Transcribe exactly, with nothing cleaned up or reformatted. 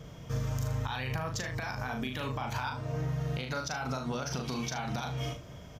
আর এটা হচ্ছে একটা বিটল পাঠা, এটাও চার দাঁত বয়স, নতুন চার দাঁত।